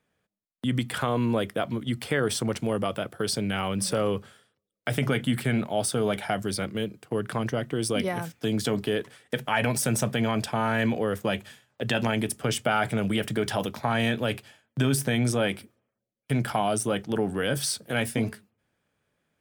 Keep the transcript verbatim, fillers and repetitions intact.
you become like that, you care so much more about that person now. And so I think like you can also like have resentment toward contractors. Like yeah. if things don't get, if I don't send something on time, or if like a deadline gets pushed back and then we have to go tell the client, like those things like can cause like little rifts. And I think